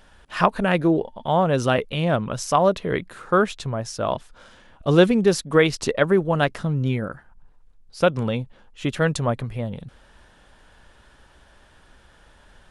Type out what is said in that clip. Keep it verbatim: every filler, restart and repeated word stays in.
How can I go on as I am, a solitary curse to myself, a living disgrace to everyone I come near? Suddenly, she turned to my companion.